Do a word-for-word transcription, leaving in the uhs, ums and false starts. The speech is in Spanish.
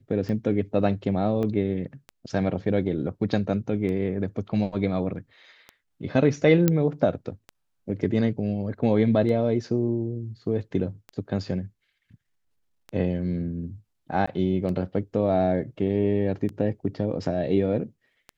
pero siento que está tan quemado que, o sea, me refiero a que lo escuchan tanto que después como que me aburre. Y Harry Styles me gusta harto, porque tiene como, es como bien variado ahí su, su estilo, sus canciones. Em, ah, y con respecto a qué artista he escuchado, o sea, he ido a ver,